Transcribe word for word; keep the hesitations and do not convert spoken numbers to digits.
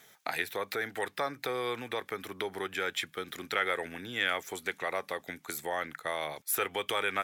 A, este o dată importantă nu doar pentru Dobrogea, ci pentru întreaga Românie. A fost declarată acum câțiva ani ca sărbătoare